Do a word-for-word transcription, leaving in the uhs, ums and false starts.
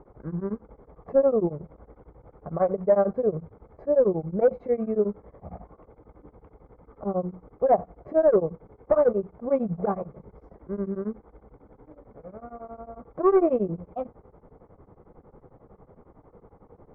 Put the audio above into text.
Mm-hmm. Two, I'm writing this down too. Two, make sure you, um, well, two, find me three diamonds. Mm-hmm. Uh, three, and